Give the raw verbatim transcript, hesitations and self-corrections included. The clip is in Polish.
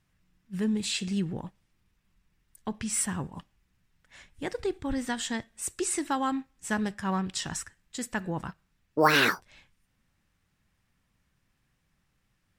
wymyśliło, opisało. Ja do tej pory zawsze spisywałam, zamykałam trzask. Czysta głowa. Wow!